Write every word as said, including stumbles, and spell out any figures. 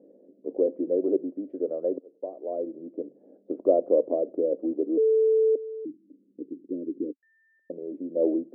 request your neighborhood be featured in our neighborhood spotlight, and you can subscribe to our podcast. We would love to subscribe again. I mean, as you know, we